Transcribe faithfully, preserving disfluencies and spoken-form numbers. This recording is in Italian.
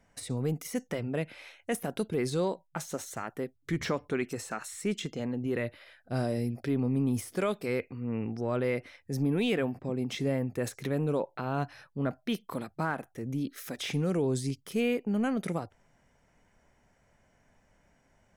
prossimo venti settembre è stato preso a sassate, più ciottoli che sassi, ci tiene a dire eh, il primo ministro, che mh, vuole sminuire un po' l'incidente ascrivendolo a una piccola parte di facinorosi che non hanno trovato